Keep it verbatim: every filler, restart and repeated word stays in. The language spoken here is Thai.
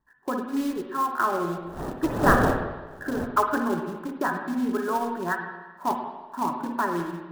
คนที่ชอบเอาทุกอย่างคือเอาขนมทุกอย่างที่มีบนโลกเนี้ยหอบหอบขึ้นไป